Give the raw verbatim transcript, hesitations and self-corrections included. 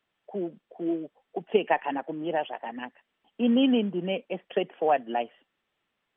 ku, ku, kupfeka kana kumira zvakanaka. Inini ndine a straightforward life.